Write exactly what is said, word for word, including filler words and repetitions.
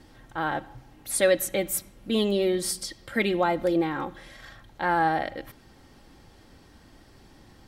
Uh, so it's, it's being used pretty widely now. Uh,